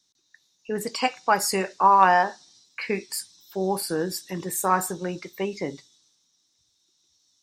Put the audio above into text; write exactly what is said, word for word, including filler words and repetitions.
He was attacked by Sir Eyre Coote's forces and decisively defeated.